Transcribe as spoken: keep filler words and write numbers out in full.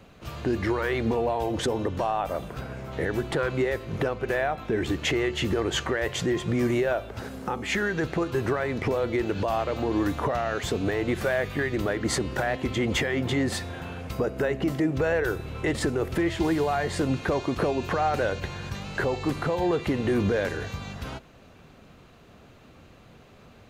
The drain belongs on the bottom. Every time you have to dump it out, there's a chance you're going to scratch this beauty up. I'm sure that putting the drain plug in the bottom will require some manufacturing and maybe some packaging changes, but they can do better. It's an officially licensed Coca-Cola product. Coca-Cola can do better.